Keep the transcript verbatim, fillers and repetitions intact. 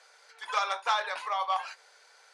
Ti do alla taglia, prova.